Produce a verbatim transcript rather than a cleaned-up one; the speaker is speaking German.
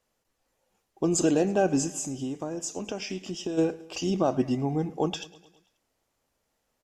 Unsere Länder besitzen jeweils unterschiedliche Klimabedingungen und